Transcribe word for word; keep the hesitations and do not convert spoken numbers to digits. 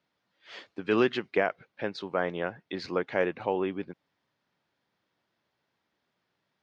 The Village of Gap, Pennsylvania is located wholly within the town.